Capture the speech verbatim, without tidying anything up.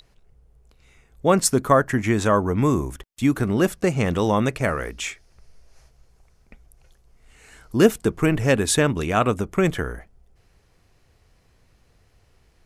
Once the cartridges are removed, you can lift the handle on the carriage. Lift the print head assembly out of the printer.